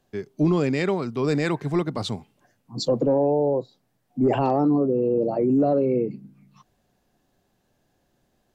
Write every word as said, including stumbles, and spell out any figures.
uno de enero, el dos de enero, ¿qué fue lo que pasó? Nosotros viajábamos de la isla de